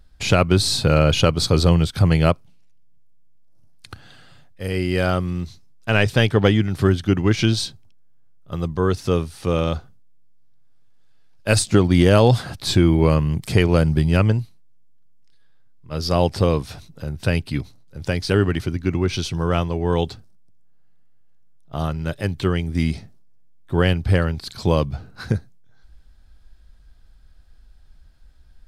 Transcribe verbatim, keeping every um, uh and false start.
Shabbos, uh, Shabbos Chazon is coming up. A um, and I thank Rabbi Yudin for his good wishes on the birth of uh, Esther Liel to um, Kayla and Binyamin. Mazal Tov, and thank you. And thanks to everybody for the good wishes from around the world on uh, entering the Grandparents Club.